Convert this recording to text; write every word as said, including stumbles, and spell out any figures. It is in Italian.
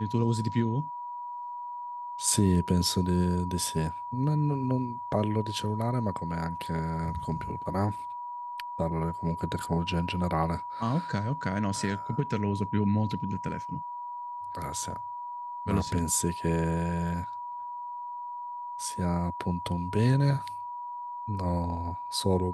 Tu lo usi di più? Sì, penso di, di sì. Non, non- non parlo di cellulare, ma come anche computer, eh. Parlo di comunque tecnologia in generale. Ah, ok, ok. No, sì, il computer lo uso più, molto più del telefono. Eh, sì. Quello Ma sì. pensi che sia appunto un bene? No, solo